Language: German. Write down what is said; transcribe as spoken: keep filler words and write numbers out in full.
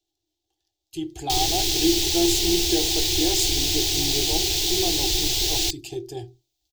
Die Planer kriegen das mit der Verkehrswegebündelung immer noch nicht auf die Kette.